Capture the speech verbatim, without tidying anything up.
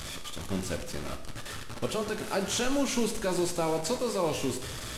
Jeszcze koncepcję na to. Początek, a czemu szóstka została? Co to za oszust?